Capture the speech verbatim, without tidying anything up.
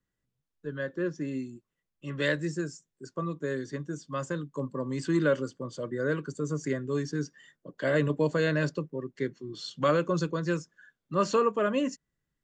te metes y en vez dices, es cuando te sientes más el compromiso y la responsabilidad de lo que estás haciendo, dices, oh, caray, no puedo fallar en esto porque pues va a haber consecuencias, no solo para mí,